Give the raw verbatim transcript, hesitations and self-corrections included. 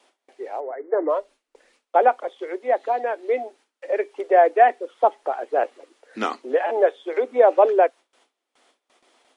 وإنما قلق السعودية كان من ارتدادات الصفقة أساسا. نعم. لأن السعودية ظلت